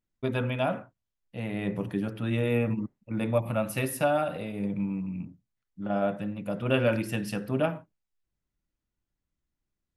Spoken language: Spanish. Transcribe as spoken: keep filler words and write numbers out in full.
que terminar, eh, porque yo estudié en lengua francesa, em, la tecnicatura y la licenciatura.